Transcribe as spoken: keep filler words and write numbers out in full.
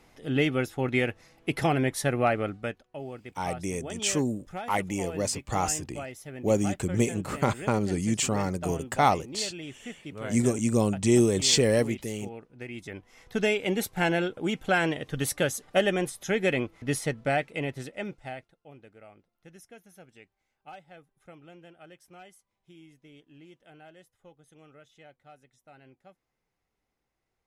labors for their economic survival. But over the past idea, the true idea of reciprocity, whether you're committing crimes or you trying to go to college, you go, you're going to do and share everything. For the region. Today, in this panel, we plan to discuss elements triggering this setback and its impact on the ground. To discuss the subject, I have from London Alex Nice. He is the lead analyst focusing on Russia, Kazakhstan, and Kaf.